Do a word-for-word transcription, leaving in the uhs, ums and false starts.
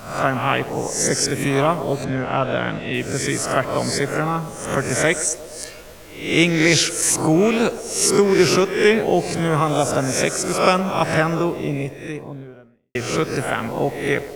Fahrenheit och X T fyra, och nu är den i precis tvärtom siffrorna, fyrtiosex. English School stod i sjuttio och nu handlas den i sextio spänn. Attendo i nittio och nu är den i sjuttiofem. Och